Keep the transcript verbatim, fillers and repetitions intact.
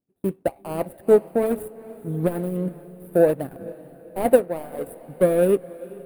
keep the obstacle course running for them. Otherwise, they